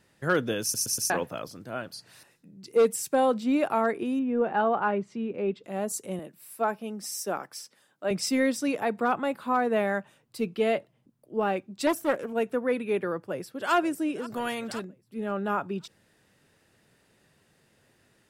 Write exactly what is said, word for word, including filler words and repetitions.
heard this several thousand times. It's spelled G R E U L I C H S, and it fucking sucks. Like, seriously, I brought my car there to get, like, just the, like the radiator replaced, which obviously is going to, you know, not be cheap.